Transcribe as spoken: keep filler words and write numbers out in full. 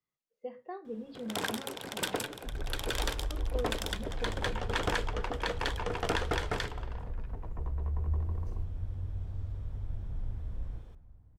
Certains des légionnaires